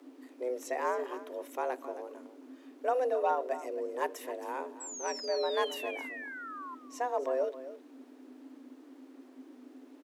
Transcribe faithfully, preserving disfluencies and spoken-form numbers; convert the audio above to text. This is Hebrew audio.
נמצאה התרופה לקורונה. לא מדובר באמונה תפלה, רק במנה תפלה. שר הבריאות